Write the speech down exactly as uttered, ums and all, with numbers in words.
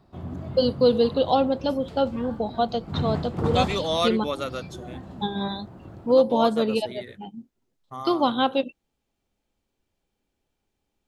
बिल्कुल बिल्कुल, और मतलब उसका व्यू बहुत अच्छा होता है उसका पूरा व्यू और भी बहुत हिमालय। ज्यादा अच्छा है। हाँ, वो मतलब बहुत बहुत ज्यादा बढ़िया सही है। लगता है। तो हाँ। वहां पे